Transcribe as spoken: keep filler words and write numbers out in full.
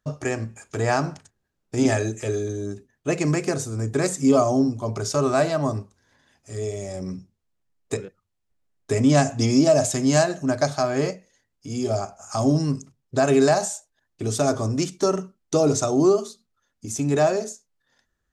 pre- preamp, tenía el, el Rickenbacker setenta y tres, iba a un compresor Diamond, eh, te- tenía, dividía la señal, una caja B, y iba a un Dark Glass que lo usaba con distor, todos los agudos y sin graves,